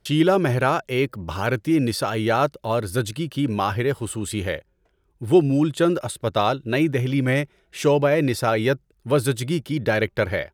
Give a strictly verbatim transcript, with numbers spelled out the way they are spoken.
شیلا مہرا ایک بھارتی نسائیات اور زچگی کی ماہر خصوصی ہے۔ وہ مول چند اسپتال، نئی دہلی میں شعبۂ نسائیات و زچگی کی ڈائریکٹر ہے۔